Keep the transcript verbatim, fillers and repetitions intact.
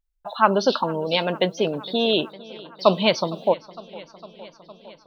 ความรู้สึกของหนูเนี่ยมันเป็นสิ่งที่สมเหตุสมผล